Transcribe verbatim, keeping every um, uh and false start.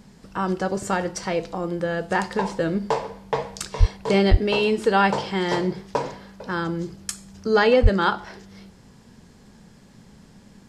um, double-sided tape on the back of them, then it means that I can um, layer them up